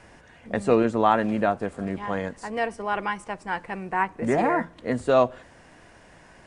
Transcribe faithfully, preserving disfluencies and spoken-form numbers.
And mm-hmm. so there's a lot of need out there for new yeah. plants. I've noticed a lot of my stuff's not coming back this yeah. year. And so